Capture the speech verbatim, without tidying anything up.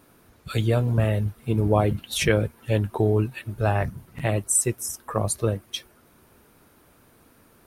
A young man in a white shirt and gold and black hat sits crosslegged.